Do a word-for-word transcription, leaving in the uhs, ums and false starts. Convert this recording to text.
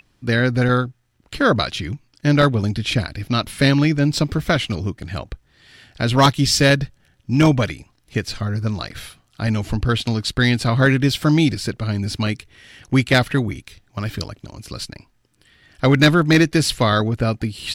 there that are care about you and are willing to chat. If not family, then some professional who can help. As Rocky said, nobody hits harder than life. I know from personal experience how hard it is for me to sit behind this mic week after week when I feel like no one's listening. I would never have made it this far without the